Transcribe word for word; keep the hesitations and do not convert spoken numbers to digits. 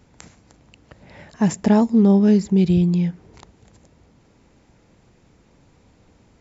астрал новое измерение